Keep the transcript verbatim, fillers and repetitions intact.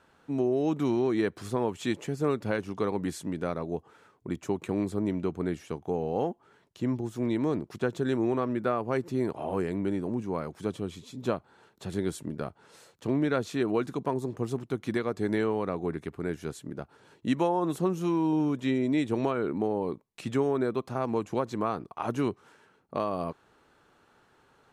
모두 예 부상 없이 최선을 다해 줄 거라고 믿습니다라고 우리 조경선님도 보내주셨고 김보숙님은 구자철님 응원합니다. 화이팅. 어 액면이 너무 좋아요. 구자철 씨 진짜 잘생겼습니다. 정미라 씨 월드컵 방송 벌써부터 기대가 되네요라고 이렇게 보내주셨습니다. 이번 선수진이 정말 뭐 기존에도 다 뭐 좋았지만 아주 아